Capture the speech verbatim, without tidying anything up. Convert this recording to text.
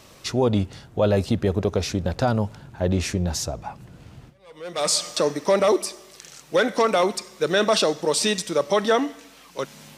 wodi wa Laikipia kutoka ishirini na tano hadi ishirini na saba. Members shall be called out. When called out, the member shall proceed to the podium.